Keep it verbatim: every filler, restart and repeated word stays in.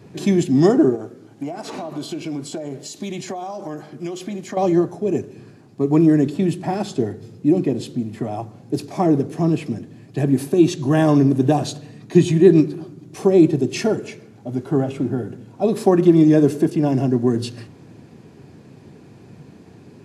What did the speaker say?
accused murderer, the Askov decision would say speedy trial or no speedy trial, you're acquitted. But when you're an accused pastor, you don't get a speedy trial. It's part of the punishment to have your face ground into the dust because you didn't pray to the church of the Koresh we heard. I look forward to giving you the other fifty-nine hundred words